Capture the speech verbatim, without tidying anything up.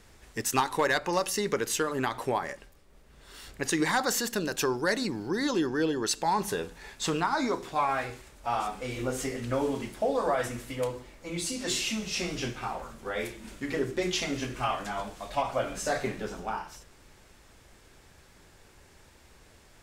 It's not quite epilepsy, but it's certainly not quiet. And so you have a system that's already really, really responsive. So now you apply uh, a, let's say, a nodal depolarizing field, and you see this huge change in power, right? You get a big change in power. Now, I'll talk about it in a second. It doesn't last.